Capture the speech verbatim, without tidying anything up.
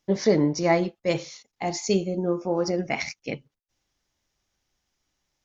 yn ffrindiau byth ers iddyn nhw fod yn fechgyn.